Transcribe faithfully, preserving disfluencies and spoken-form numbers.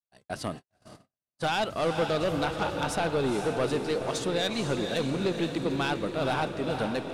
आएका छन्। चार अर्ब डलर नाफा आशा गरिएको बजेटले अस्ट्रेलियालीहरूलाई मूल्य वृद्धिको मारबाट राहत दिन झन्डै